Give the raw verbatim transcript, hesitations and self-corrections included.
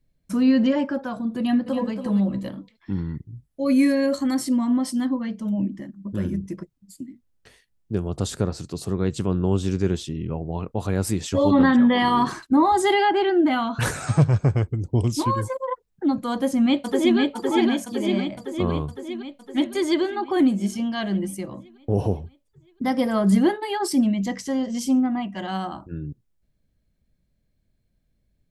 そういう出会い方は本当にやめた方がいいと思うみたいな。うん、こういう話もあんましない方がいいと思うみたいなことは言ってくるんですね。うん、でも私からするとそれが一番脳汁出るし、わかりやすい手法なんだよ。脳汁が出るんだよ。脳汁のと私めっちゃ自分の声が好きで、めっちゃ自分の声に自信があるんですよ。おだけど自分の容姿にめちゃくちゃ自信がないから、うん、